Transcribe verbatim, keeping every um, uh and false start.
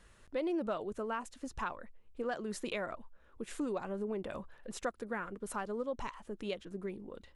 Bending the bow with the last of his power, he let loose the arrow, which flew out of the window and struck the ground beside a little path at the edge of the greenwood.